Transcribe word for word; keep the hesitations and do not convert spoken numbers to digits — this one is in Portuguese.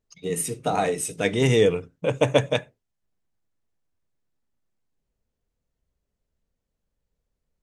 Esse tá, esse tá guerreiro.